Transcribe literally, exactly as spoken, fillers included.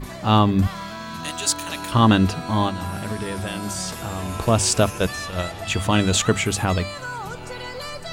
um, and just kind of comment on uh, everyday events, um, plus stuff that's, uh, that you'll find in the scriptures, how they